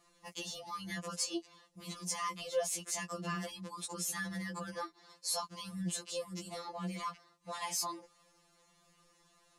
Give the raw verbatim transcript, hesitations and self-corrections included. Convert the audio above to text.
केही महिनापछि मेरो जागिर र शिक्षाको भारी बोझको सामना गर्न सक्ने हुन्छु कि हुँदिन भनेर मलाई